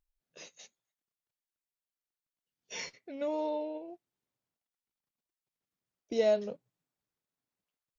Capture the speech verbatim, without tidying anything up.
No, piano.